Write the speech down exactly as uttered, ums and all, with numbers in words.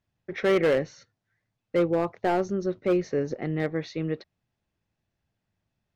are traitorous. They walk thousands of paces and never seem to touch.